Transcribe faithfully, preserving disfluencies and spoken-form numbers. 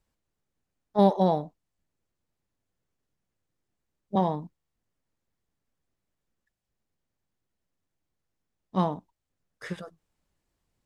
어, 어, 어, 어. 그렇,